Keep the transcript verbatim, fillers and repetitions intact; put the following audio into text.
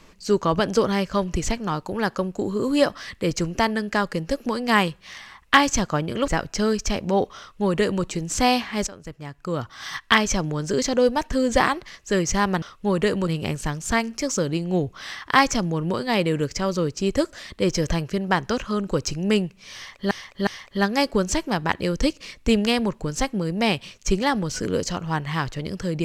Dù có bận rộn hay không thì sách nói cũng là công cụ hữu hiệu để chúng ta nâng cao kiến thức mỗi ngày. Ai chả có những lúc dạo chơi, chạy bộ, ngồi đợi một chuyến xe hay dọn dẹp nhà cửa. Ai chả muốn giữ cho đôi mắt thư giãn, rời xa màn ngồi đợi một hình ánh sáng xanh trước giờ đi ngủ. Ai chả muốn mỗi ngày đều được trau dồi tri thức để trở thành phiên bản tốt hơn của chính mình. Là, là, lắng nghe cuốn sách mà bạn yêu thích, tìm nghe một cuốn sách mới mẻ chính là một sự lựa chọn hoàn hảo cho những thời điểm